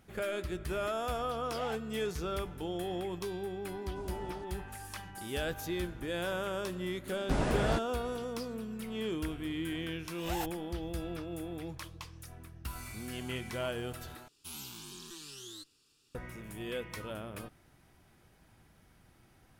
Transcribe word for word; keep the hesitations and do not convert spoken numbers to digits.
Когда не забуду я тебя, никогда не увижу. Не мигают от ветра